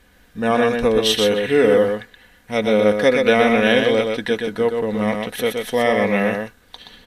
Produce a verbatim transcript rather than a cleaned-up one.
mounting post right here. I had to cut it down and angle it to get the GoPro mount to fit flat on there.